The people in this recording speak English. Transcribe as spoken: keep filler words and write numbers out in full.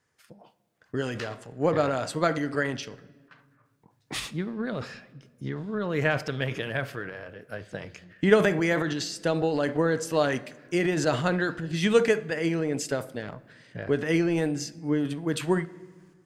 Really doubtful. What about us? What about your grandchildren? You really, you really have to make an effort at it, I think. You don't think we ever just stumble, like where it's like, it is a hundred, because you look at the alien stuff now, yeah. with aliens, which, which we're,